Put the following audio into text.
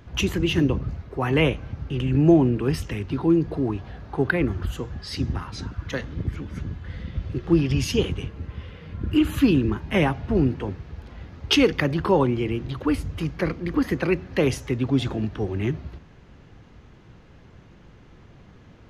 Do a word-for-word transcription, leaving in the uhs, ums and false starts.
Ci sta dicendo qual è il mondo estetico in cui Coca in Orso si basa, cioè su, su, in cui risiede. Il film è appunto, cerca di cogliere di, questi, di queste tre teste di cui si compone,